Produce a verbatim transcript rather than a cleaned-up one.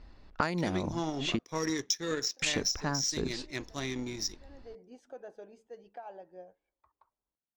I know. Coming home, she, a party of tourists passed us singing and playing music. Del disco da solista di Gallagher.